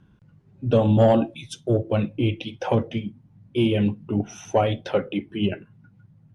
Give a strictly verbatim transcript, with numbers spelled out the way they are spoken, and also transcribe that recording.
The mall is open eight thirty A M to five thirty P M